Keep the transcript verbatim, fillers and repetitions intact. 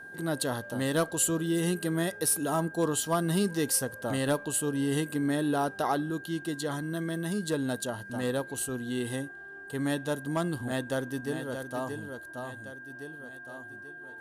देखना चाहता। मेरा कसूर ये है कि मैं इस्लाम को रुस्वा नहीं देख सकता। मेरा कसूर ये है कि मैं ला ताल्लुकी के जहन्नम में नहीं जलना चाहता। मेरा कसूर ये है कि मैं दर्दमंद हूँ, मैं दर्द दिल रखता हूँ, दर्द दिल रखता हूँ, दर्द दिल रखता हूँ।